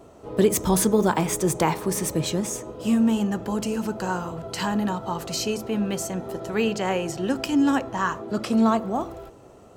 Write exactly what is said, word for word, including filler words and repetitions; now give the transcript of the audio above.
But it's possible that Esther's death was suspicious. You mean the body of a girl turning up after she's been missing for three days, looking like that? Looking like what?